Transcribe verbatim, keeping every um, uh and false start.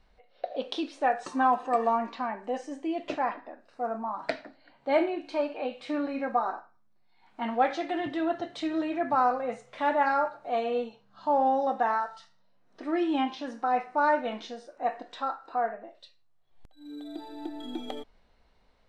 It keeps that smell for a long time. This is the attractant for the moth. Then you take a two liter bottle. And what you're going to do with the two liter bottle is cut out a hole about three inches by five inches at the top part of it.